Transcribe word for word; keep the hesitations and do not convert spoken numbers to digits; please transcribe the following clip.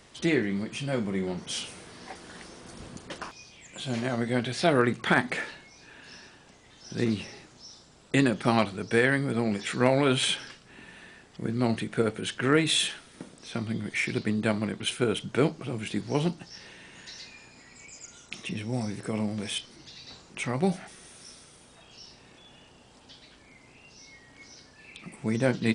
steering, which nobody wants. So now we're going to thoroughly pack the inner part of the bearing with all its rollers with multi-purpose grease, something which should have been done when it was first built but obviously wasn't, which is why we've got all this trouble. We don't need